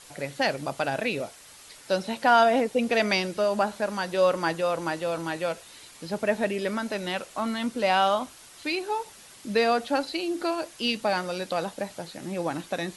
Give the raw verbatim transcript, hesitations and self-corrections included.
crecer, va para arriba. Entonces cada vez ese incremento va a ser mayor, mayor, mayor, mayor. Entonces es preferible mantener a un empleado fijo de ocho a cinco y pagándole todas las prestaciones y bueno, estar en